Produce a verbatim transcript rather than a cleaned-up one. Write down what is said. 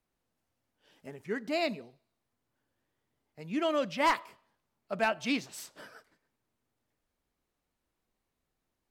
And if you're Daniel and you don't know jack about Jesus,